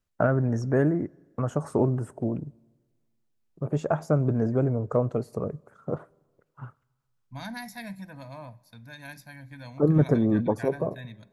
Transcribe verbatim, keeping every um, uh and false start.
انا بالنسبه لي انا شخص اولد سكول. مفيش احسن بالنسبه لي من كاونتر سترايك. ما انا عايز حاجه كده بقى، اه صدقني عايز حاجه كده، وممكن قمه نلعب نرجع نرجع لها البساطه. تاني بقى.